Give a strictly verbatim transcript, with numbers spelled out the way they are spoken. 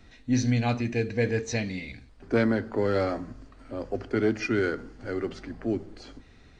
изминатите две децении. Теме која оптеречује европски пут